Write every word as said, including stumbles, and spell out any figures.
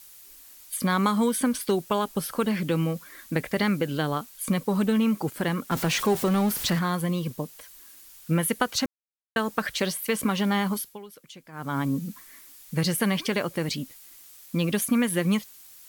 S námahou jsem stoupala po schodech domu, ve kterém bydlela, s nepohodlným kufrem a taškou plnou z přeházených bot. V mezipatře dal pach čerstvě smaženého spolu s očekáváním. Dveře se nechtěly otevřít. Někdo s nimi zevnitř